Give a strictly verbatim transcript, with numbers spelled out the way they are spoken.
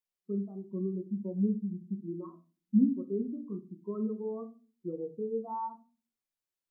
Cuentan con un equipo multidisciplinar muy potente, con psicólogos, logopedas,